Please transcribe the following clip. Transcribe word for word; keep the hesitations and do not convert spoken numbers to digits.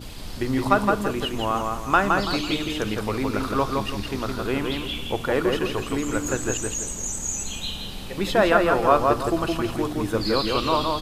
במיוחד מצא לשמוע מהם הטיפים שהם יכולים לחלוק עם שליחים אחרים או כאלו ששוקלים לצאת לשליחות. מי שהיה מעורב בתחום השליחות מזוויות שונות